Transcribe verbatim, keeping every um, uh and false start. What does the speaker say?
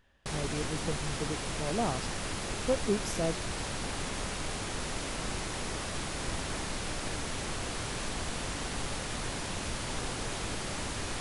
Maybe it was thinking of the week before last, but Boots said,